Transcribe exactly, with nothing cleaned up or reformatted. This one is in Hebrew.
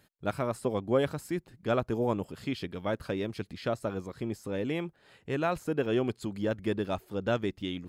לאחר עשור רגוע יחסית, גל הטרור הנוכחי שגבה את חייהם של תשעה עשר אזרחים ישראלים, העלה על סדר היום את סוגיית גדר ההפרדה ואת יעילותה.